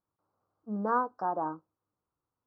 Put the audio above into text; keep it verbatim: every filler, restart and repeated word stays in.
Nácara